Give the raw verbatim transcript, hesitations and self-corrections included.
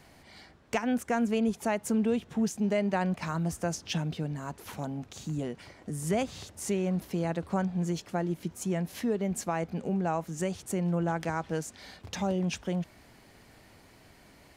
Ganz, ganz wenig Zeit zum Durchpusten, denn dann kam es das Championat von Kiel. sechzehn Pferde konnten sich qualifizieren für den zweiten Umlauf. sechzehn Nuller gab es. Tollen Spring.